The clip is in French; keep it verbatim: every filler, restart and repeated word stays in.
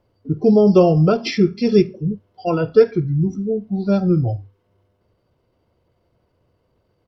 Le commandant Mathieu Kérékou prend la tête du nouveau gouvernement.